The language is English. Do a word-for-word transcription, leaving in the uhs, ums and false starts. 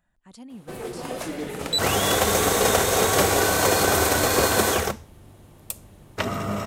At any rate...